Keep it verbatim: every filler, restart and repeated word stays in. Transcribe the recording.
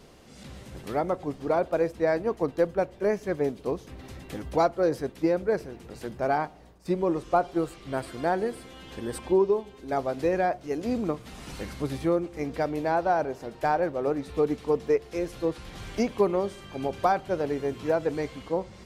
El programa cultural para este año contempla tres eventos. El cuatro de septiembre se presentará Símbolos Patrios Nacionales, el escudo, la bandera y el himno. Exposición encaminada a resaltar el valor histórico de estos íconos como parte de la identidad de México